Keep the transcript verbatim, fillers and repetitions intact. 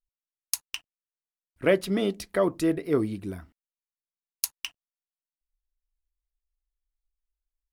Rech mit ka oted e ohigla.